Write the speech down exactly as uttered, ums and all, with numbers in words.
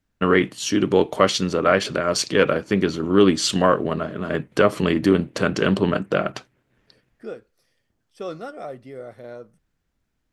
generate suitable questions that I should ask it, I think is a really smart one, and I definitely do intend to implement that. Good. So another idea I have